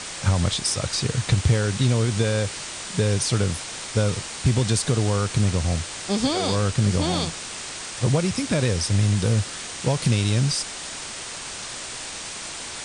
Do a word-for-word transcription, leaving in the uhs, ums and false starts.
how much it sucks here compared, you know, the the sort of the people just go to work and they go home. Mm-hmm. They go to work and they go mm-hmm. home. But what do you think that is? I mean, the, well, Canadians,